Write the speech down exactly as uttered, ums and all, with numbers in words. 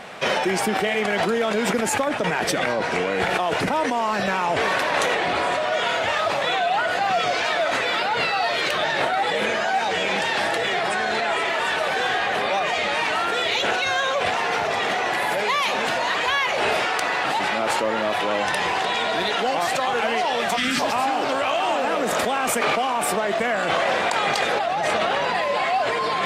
These two can't even agree on who's going to start the matchup. Oh, boy. Oh, come on now. She's not starting off well. And it won't uh, start at I mean, all until you just oh, oh, that was classic boss right there.